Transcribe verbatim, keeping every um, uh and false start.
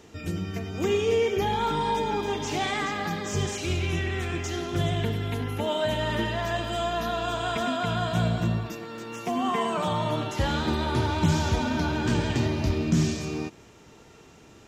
We know the chance is here to live forever, for all time.